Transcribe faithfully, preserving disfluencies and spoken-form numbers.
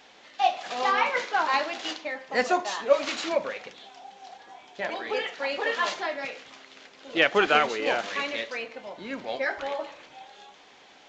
It's styrofoam. I would be careful. It's okay. That. No, you won't break it. Can't well, break it. Put it, put it upside right. Yeah, put it that way. Yeah. Kind of breakable. You won't. Careful.